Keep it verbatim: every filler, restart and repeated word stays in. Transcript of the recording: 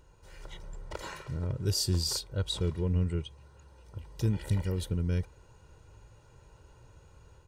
Uh, this is episode one hundred. I didn't think I was going to make